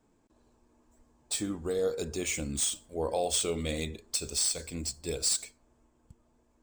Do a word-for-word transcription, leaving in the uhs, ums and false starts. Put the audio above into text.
Two rare additions were also made to the second disc.